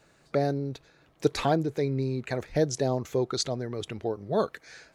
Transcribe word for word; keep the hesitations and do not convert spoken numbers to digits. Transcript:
spend the time that they need kind of heads down focused on their most important work.